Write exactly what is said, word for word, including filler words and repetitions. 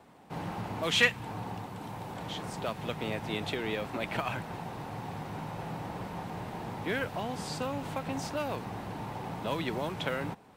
Oh shit! I should stop looking at the interior of my car. You're all so fucking slow. No, you won't turn.